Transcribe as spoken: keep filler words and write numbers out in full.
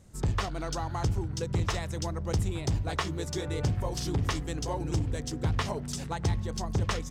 Coming around my crew looking jazzy, wanna pretend like you Miss Goody. Faux shoes, even Bo knew that you got poked like acupuncture patients.